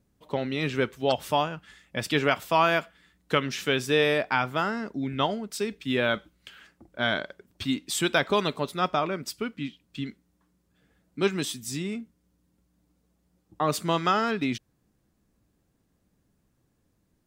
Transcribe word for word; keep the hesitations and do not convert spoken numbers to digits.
combien je vais pouvoir faire. Est-ce que je vais refaire comme je faisais avant ou non, tu sais, puis euh, euh, puis suite à quoi, on a continué à parler un petit peu, puis, puis moi, je me suis dit, en ce moment, les